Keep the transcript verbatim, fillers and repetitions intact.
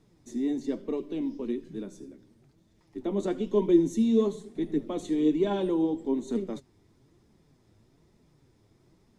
presidencia pro tempore de la CELAC. Estamos aquí convencidos que este espacio de diálogo, concertación,